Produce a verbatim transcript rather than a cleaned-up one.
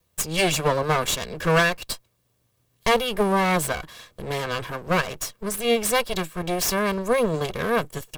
usual emotion, correct? Eddie Garraza, the man on her right, was the executive producer and ringleader of the